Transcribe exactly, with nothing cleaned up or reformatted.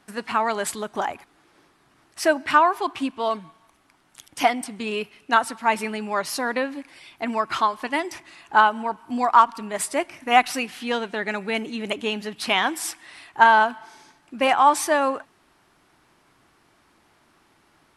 does the power list look like? So powerful people tend to be, not surprisingly, more assertive and more confident, uh, more, more optimistic. They actually feel that they're going to win even at games of chance. Uh, they also